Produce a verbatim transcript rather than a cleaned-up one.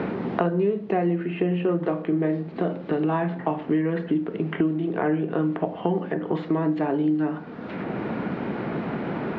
A new television show documented the lives of various people, including Irene Ng Phek Hoong and Osman Zailani.